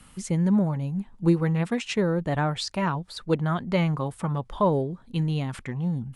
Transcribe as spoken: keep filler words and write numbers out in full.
In the morning, we were never sure that our scalps would not dangle from a pole in the afternoon.